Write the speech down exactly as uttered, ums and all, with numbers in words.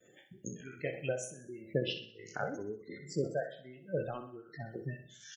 it will get less than the inflation rate. Oh, okay. So it's actually a downward kind of thing.